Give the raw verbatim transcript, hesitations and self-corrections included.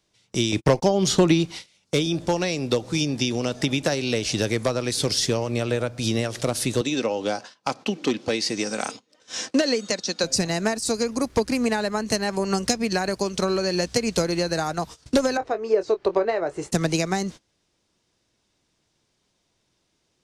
i proconsoli, e imponendo quindi un'attività illecita che va dalle estorsioni alle rapine al traffico di droga a tutto il paese di Adrano. Nelle intercettazioni è emerso che il gruppo criminale manteneva un capillare controllo del territorio di Adrano, dove la famiglia sottoponeva sistematicamente